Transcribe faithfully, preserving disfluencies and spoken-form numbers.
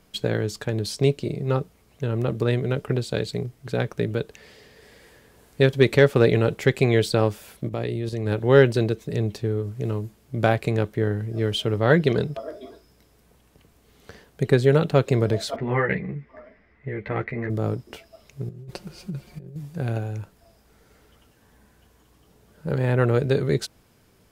there is kind of sneaky. Not, you know, I'm not blaming, not criticizing exactly, but you have to be careful that you're not tricking yourself by using that words into, into you know, backing up your, your sort of argument. Because you're not talking about exploring, you're talking about, uh, I mean, I don't know, the,